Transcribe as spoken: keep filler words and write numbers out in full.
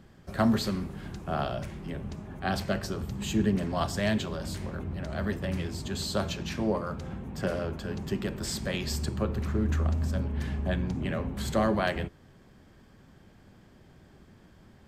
Cumbersome, uh, you know, aspects of shooting in Los Angeles, where you know everything is just such a chore to to, to get the space to put the crew trucks and and you know Star Wagon.